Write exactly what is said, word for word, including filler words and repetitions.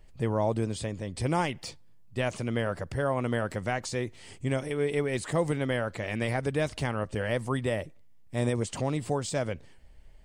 They were all doing the same thing. Tonight, death in America, peril in America, vaccine. You know, it, it, it's COVID in America, and they had the death counter up there every day, and it was twenty-four seven.